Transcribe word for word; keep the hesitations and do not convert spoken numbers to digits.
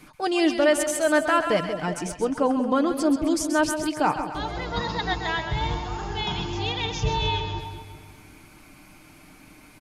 Unii își doresc sănătate, alții spun că un bănuț în plus n-ar strica. În primul rând sănătate, fericire și